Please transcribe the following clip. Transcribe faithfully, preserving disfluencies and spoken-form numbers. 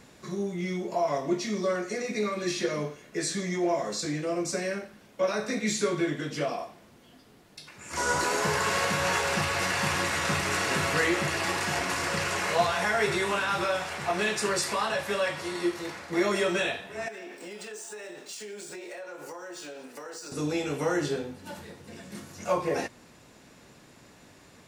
who you are. What you learn, anything on this show is who you are. So you know what I'm saying? But I think you still did a good job. Great. Well, Harry, do you want to have a, a minute to respond? I feel like you, you, we owe you a minute. Randy, you just said choose the Etta version versus the Lena version. Okay.